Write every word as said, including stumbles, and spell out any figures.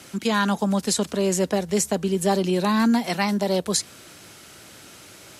Un piano con molte sorprese per destabilizzare l'Iran e rendere possibile